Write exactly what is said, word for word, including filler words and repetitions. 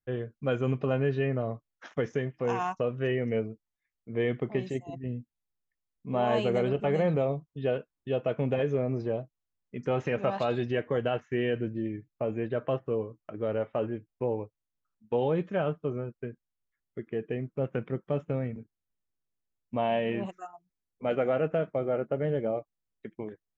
veio. Mas eu não planejei, não. Foi sem, foi, Ah, só veio mesmo. Veio porque pois tinha que é. vir. Bom Mas ainda, agora não já tá planejei. grandão, já, já tá com dez anos já. Então, assim, Eu essa acho fase de acordar cedo, de fazer, já passou. Agora é a fase boa. Boa entre aspas, né? Porque tem bastante preocupação ainda. Mas, verdade. mas agora tá, agora tá bem legal. Tipo,